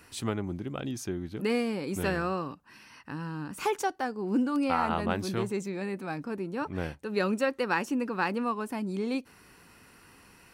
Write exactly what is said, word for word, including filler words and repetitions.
조심하는 분들이 많이 있어요. 그죠? 네, 있어요. 네. 아, 살쪘다고 운동해야 아, 한다는 많죠? 분들 제 주변에도 많거든요. 네. 또 명절 때 맛있는 거 많이 먹어서 한 일, 이